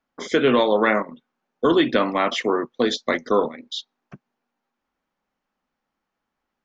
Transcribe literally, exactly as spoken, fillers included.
fitted all around. Early Dunlops were replaced by Girlings.